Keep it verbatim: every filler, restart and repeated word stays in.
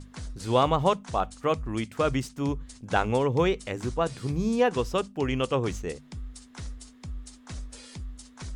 যোৱা মাহত পাত্ৰত ৰুই থোৱা বীজটো ডাঙৰ হৈ এজোপা ধুনীয়া গছত পৰিণত হৈছে